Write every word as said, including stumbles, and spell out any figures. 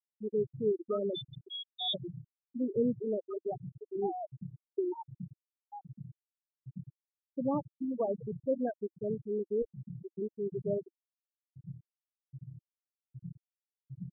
It is too well the internet was left to be so that he was he could not descend from the gate into the building.